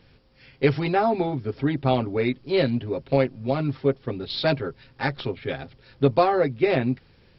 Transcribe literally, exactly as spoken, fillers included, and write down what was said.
If we now move the three-pound weight in to a point one foot from the center axle shaft, the bar again